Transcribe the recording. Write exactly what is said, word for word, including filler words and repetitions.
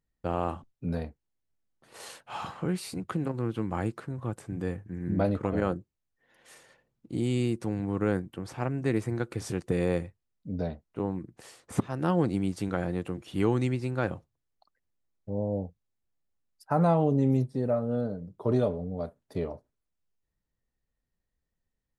자, 네, 아, 훨씬 큰 정도로 좀 많이 큰 것 같은데, 음, 많이 커요. 그러면 이 동물은 좀 사람들이 생각했을 때 네. 좀 사나운 이미지인가요? 아니면 좀 귀여운 이미지인가요? 어, 사나운 이미지랑은 거리가 먼 것 같아요.